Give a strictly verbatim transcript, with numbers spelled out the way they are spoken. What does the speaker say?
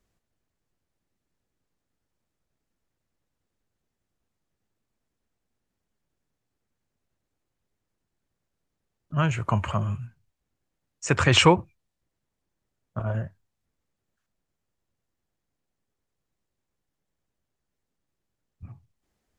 Ouais, je comprends. C'est très chaud. Ouais.